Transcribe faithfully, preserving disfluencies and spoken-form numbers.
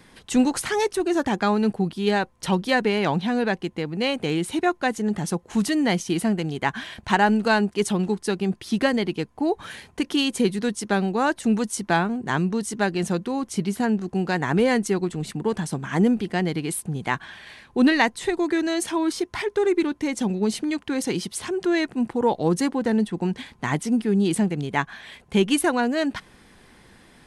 중국 상해 쪽에서 다가오는 고기압, 저기압에 영향을 받기 때문에 내일 새벽까지는 다소 궂은 날씨 예상됩니다. 바람과 함께 전국적인 비가 내리겠고 특히 제주도 지방과 중부 지방, 남부 지방에서도 지리산 부근과 남해안 지역을 중심으로 다소 많은 비가 내리겠습니다. 오늘 낮 최고 기온은 서울 십팔 도를 비롯해 전국은 십육 도에서 이십삼 도의 분포로 어제보다는 조금 낮은 기온이 예상됩니다. 대기 상황은